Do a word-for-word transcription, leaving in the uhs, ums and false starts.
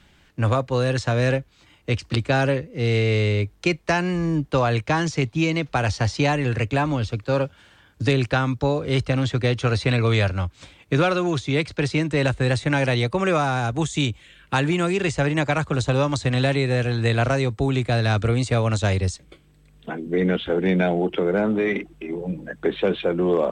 nos va a poder saber explicar eh, qué tanto alcance tiene para saciar el reclamo del sector del campo este anuncio que ha hecho recién el gobierno. Eduardo Bussi, expresidente de la Federación Agraria. ¿Cómo le va, Bussi? Albino Aguirre y Sabrina Carrasco los saludamos en el área de, de la radio pública de la provincia de Buenos Aires. Albino, Sabrina, un gusto grande y un especial saludo